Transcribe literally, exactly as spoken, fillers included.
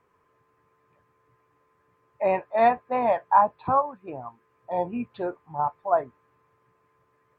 And at that I told him, and he took my place.